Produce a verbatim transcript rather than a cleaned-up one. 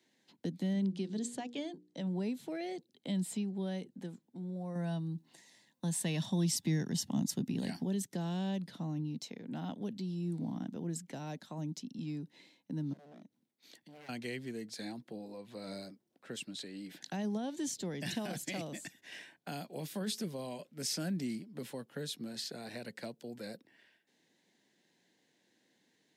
But then give it a second and wait for it and see what the more, um, let's say, a Holy Spirit response would be like. Yeah. What is God calling you to? Not what do you want, but what is God calling to you in the moment? I gave you the example of uh, Christmas Eve. I love this story. Tell us, I mean, tell us. Uh, well, first of all, the Sunday before Christmas, I had a couple that